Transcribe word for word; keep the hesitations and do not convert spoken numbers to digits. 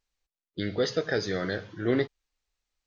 In questa occasione, l'unica